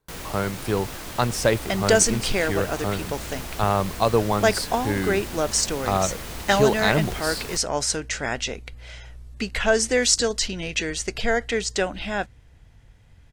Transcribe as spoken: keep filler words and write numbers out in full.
home feel unsafe at and home, doesn't care what other home. people think. Um, other ones like all who, great love stories, uh, Eleanor and Park is also tragic. Because they're still teenagers, the characters don't have